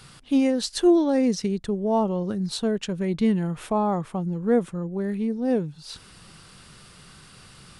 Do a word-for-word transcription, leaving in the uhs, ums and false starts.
He is too lazy to waddle in search of a dinner far from the river where he lives.